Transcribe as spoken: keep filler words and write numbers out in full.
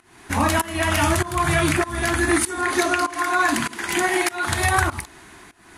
Ai, ai, ai, ai, nu mai ai, nu mai ai, nu mai ai, nu mai ai, nu mai ai,